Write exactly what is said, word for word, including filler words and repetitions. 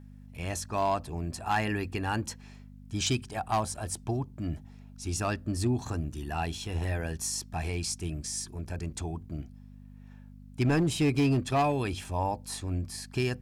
Escort und Aelric genannt, die schickt er aus als Boten. Sie sollten suchen, die Leiche Harolds bei Hastings unter den Toten. Die Mönche gingen traurig fort und kehrten